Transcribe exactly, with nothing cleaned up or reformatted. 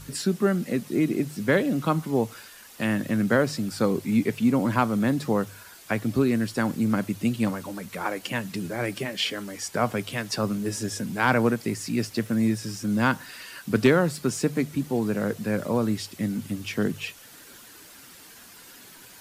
It's super, it, it, it's very uncomfortable and, and embarrassing. So you, if you don't have a mentor, I completely understand what you might be thinking. I'm like, oh my God, I can't do that. I can't share my stuff. I can't tell them this, this, and that. Or what if they see us differently, this, this, and that. But there are specific people that are, that, or at least in, in church,